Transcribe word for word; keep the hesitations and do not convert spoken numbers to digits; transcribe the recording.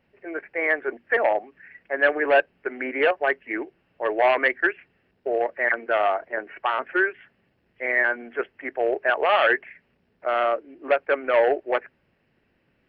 in the stands and film, and then we let the media like you or lawmakers or and uh, and sponsors and just people at large uh, let them know what's